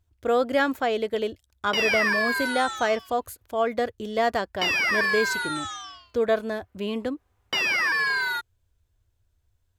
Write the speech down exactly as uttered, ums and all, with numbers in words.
programme ഫയലുകളിൽ അവരുടെ Mozilla Firefox folder ഇല്ലാതാക്കാൻ നിർദ്ദേശിക്കുന്നു, തുടർന്ന് വീണ്ടും